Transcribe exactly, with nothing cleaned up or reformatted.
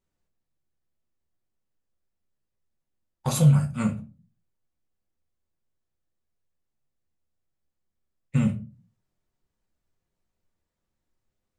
あ、そうなんや。うん。うん。